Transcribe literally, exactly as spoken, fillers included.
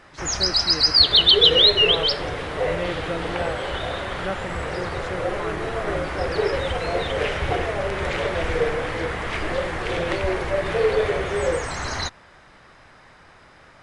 associated with the club, and they've done uh, nothing to certify